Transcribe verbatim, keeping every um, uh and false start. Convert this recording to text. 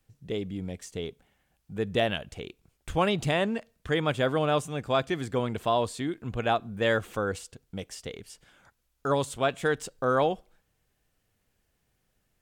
debut mixtape, The Denna Tape. twenty ten, pretty much everyone else in the collective is going to follow suit and put out their first mixtapes. Earl Sweatshirt's Earl